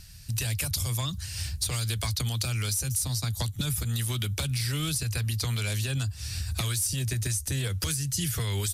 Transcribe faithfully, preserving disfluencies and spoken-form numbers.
était à quatre-vingts. Sur la départementale sept cent cinquante-neuf au niveau de Pas-de-Jeu, cet habitant de la Vienne a aussi été testé positif au